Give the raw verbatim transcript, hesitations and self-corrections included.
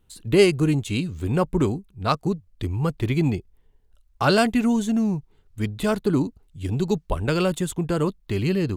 Day గురించి విన్నప్పుడు నాకు దిమ్మ తిరిగింది. అలాంటి రోజును విద్యార్థులు ఎందుకు పండగలా చేసుకుంటారో తెలియలేదు.